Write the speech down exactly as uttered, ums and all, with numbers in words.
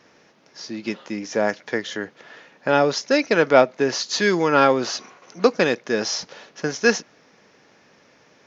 so you get the exact picture. And I was thinking about this too when I was looking at this, since this